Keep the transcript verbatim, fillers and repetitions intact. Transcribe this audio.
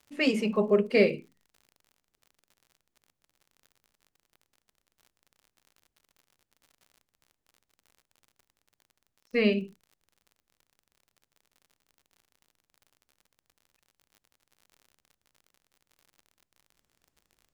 físico, ¿por qué? Sí,